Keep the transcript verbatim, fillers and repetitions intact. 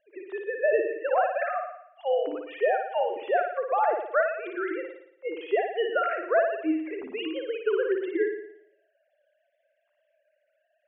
Oh, Chef Oh Chef provides fresh ingredients and chef-designed recipes conveniently delivered to your